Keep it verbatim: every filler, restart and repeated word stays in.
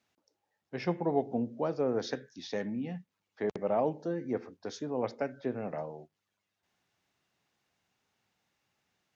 Això provoca un quadre de septicèmia, febre alta i afectació de l'estat general.